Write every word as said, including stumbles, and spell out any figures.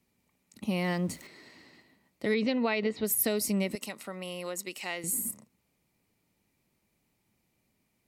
And the reason why this was so significant for me was because